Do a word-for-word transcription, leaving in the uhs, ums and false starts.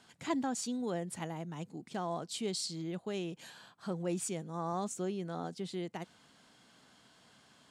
看到新闻才来买股票哦，确实会很危险哦。所以呢，就是大